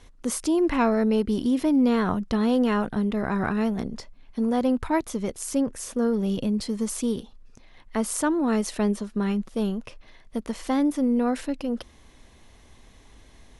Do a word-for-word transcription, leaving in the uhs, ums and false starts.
The steam power may be even now dying out under our island, and letting parts of it sink slowly into the sea. As some wise friends of mine think, that the fens in Norfolk and